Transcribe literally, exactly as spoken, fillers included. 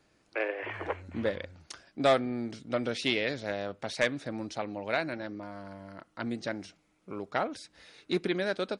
Eh... Bé, bé. Doncs, doncs així és. Eh, passem, fem un salt molt gran, anem a, a mitjans locals i primer de tot